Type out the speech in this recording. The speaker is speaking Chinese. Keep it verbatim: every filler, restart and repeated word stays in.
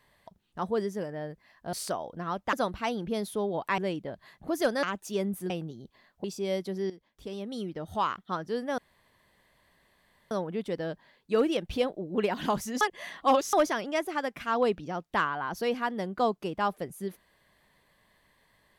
然后或者是可能呃手，然后打这种拍影片说我爱类的，或是有那搭肩之类你一些就是甜言蜜语的话，哈，就是那种那种我就觉得有一点偏无聊。老实说，哦，我想应该是他的咖位比较大啦，所以他能够给到粉丝